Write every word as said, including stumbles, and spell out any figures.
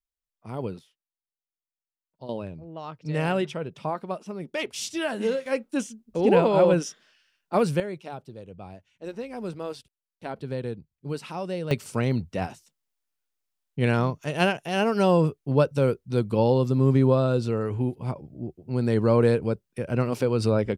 I was all in. Locked in. Natalie tried to talk about something. Babe, shh, like this, you Ooh. know, I was, I was very captivated by it. And the thing I was most captivated was how they like framed death. You know, and, and, I, and I don't know what the, the goal of the movie was or who how, when they wrote it. What I don't know if it was like a